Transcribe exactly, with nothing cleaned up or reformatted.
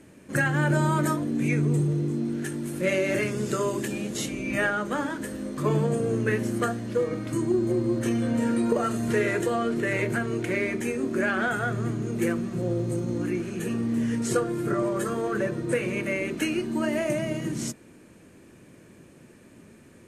Cadono più, ferendo chi ci ama come hai fatto tu, quante volte anche più grandi amori soffrono le pene di questo.